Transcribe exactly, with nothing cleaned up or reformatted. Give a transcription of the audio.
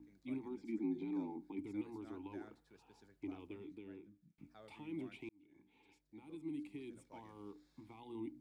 universities in general, like their numbers are lower. You know, their their times are changing. Not as many kids are valuing